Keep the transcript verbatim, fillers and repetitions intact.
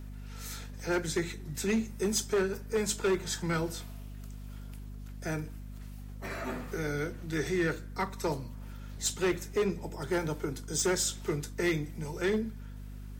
Er hebben zich drie inspe- insprekers gemeld. En uh, de heer Aktan spreekt in op agenda punt zes punt honderdéén.